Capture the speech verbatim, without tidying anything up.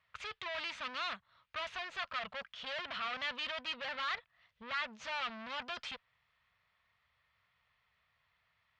टोलीसँग प्रशंसकहरूको खेल भावना विरोधी व्यवहार लाज मर्दो थियो।